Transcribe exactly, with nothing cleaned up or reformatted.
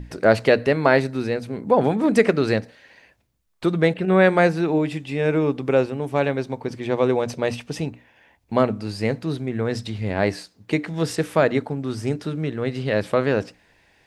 Acho que é até mais de duzentos. Bom, vamos vamos dizer que é duzentos. Tudo bem que não é mais hoje o dinheiro do Brasil não vale a mesma coisa que já valeu antes, mas tipo assim, mano, duzentos milhões de reais. O que que você faria com duzentos milhões de reais? Fala a verdade.